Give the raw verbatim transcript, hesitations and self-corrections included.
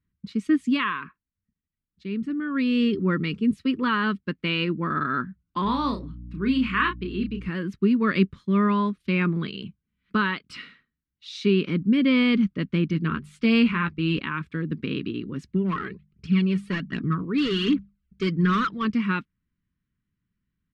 She says, yeah, James and Marie were making sweet love, but they were all three happy because we were a plural family. But she admitted that they did not stay happy after the baby was born. Tanya said that Marie did not want to have